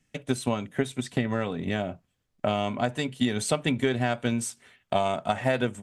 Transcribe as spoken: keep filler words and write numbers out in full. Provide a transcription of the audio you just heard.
like this one. Christmas came early. Yeah. Um, I think, you know, something good happens uh, ahead of